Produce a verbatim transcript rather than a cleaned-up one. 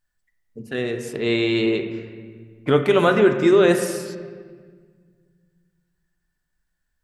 Entonces, eh, creo que lo más divertido es